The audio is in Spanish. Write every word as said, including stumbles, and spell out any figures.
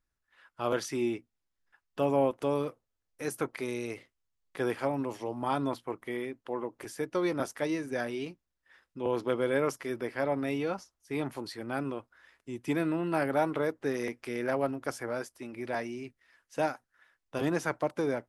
A ver si todo, todo esto que, que dejaron los romanos, porque por lo que sé todavía en las calles de ahí, los bebederos que dejaron ellos siguen funcionando y tienen una gran red de que el agua nunca se va a extinguir ahí. O sea, también esa parte de,